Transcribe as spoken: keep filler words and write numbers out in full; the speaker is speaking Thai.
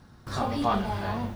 เขาไม่เห็นแล้ว